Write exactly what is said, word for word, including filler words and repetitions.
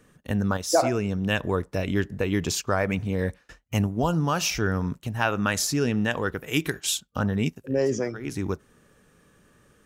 and the mycelium yeah. network that you're that you're describing here. And one mushroom can have a mycelium network of acres underneath it. Amazing. It's crazy. With